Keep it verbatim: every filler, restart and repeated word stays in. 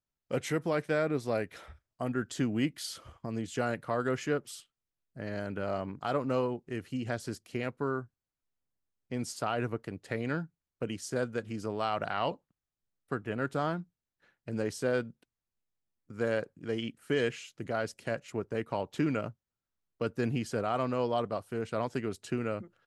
a trip like that is like under two weeks on these giant cargo ships. And um, I don't know if he has his camper inside of a container, but he said that he's allowed out for dinner time. And they said that they eat fish. The guys catch what they call tuna. But then he said, I don't know a lot about fish. I don't think it was tuna.